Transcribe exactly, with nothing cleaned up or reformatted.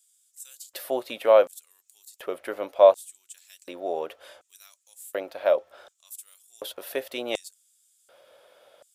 thirty to forty drivers are reported to have driven past Georgia Headley ward without offering to help after a course of fifteen years.